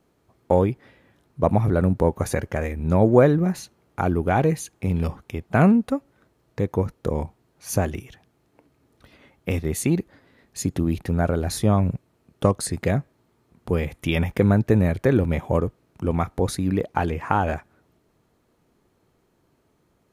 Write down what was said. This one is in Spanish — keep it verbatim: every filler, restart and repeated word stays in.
Hoy vamos a hablar un poco acerca de no vuelvas a lugares en los que tanto te costó salir. Es decir, si tuviste una relación tóxica, pues tienes que mantenerte lo mejor, lo más posible alejada